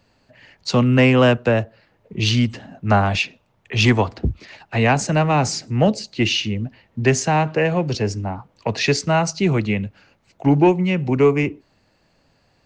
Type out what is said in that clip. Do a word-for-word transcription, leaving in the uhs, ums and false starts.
co nejlépe žít náš život. A já se na vás moc těším desátého března od šestnáct hodin v klubovně budovy